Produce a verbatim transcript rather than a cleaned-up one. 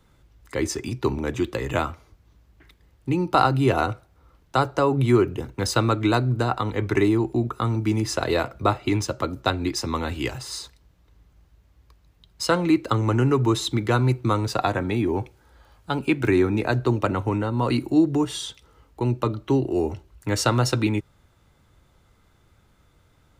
kaysa itom nga jutayra. Ning paagya, tatawag yun nga sa maglagda ang Ebreo ug ang Binisaya bahin sa pagtandi sa mga hiyas. Sanglit ang manunubos migamit mang sa Arameo, ang Ebreo ni adtong panahon na maiubos kung pagtuo nga sama sa Binisaya.